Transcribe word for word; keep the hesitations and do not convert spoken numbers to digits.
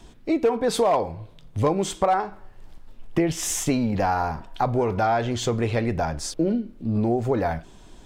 Então, pessoal, vamos para a terceira abordagem sobre realidades. Um novo olhar.